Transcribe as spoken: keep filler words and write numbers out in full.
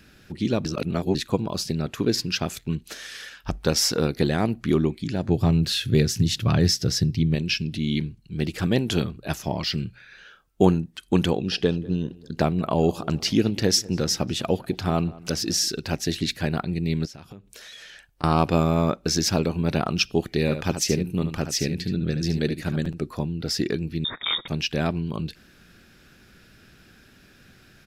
Ich komme aus den Naturwissenschaften, habe das äh, gelernt, Biologielaborant. Wer es nicht weiß, das sind die Menschen, die Medikamente erforschen und unter Umständen dann auch an Tieren testen. Das habe ich auch getan. Das ist tatsächlich keine angenehme Sache. Aber es ist halt auch immer der Anspruch der Patienten und Patientinnen, wenn sie ein Medikament bekommen, dass sie irgendwie dran sterben. Und